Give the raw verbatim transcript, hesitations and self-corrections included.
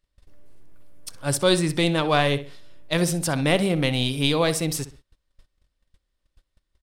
I suppose he's been that way ever since I met him, and he, he always seems to